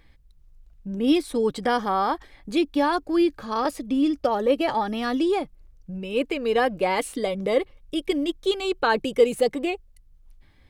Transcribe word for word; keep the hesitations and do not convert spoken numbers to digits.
में सोचदा हा जे क्या कोई खास डील तौले गै औने आह्‌ली ऐ। में ते मेरा गैस सलैंडर इक निक्की नेही पार्टी करी सकगे।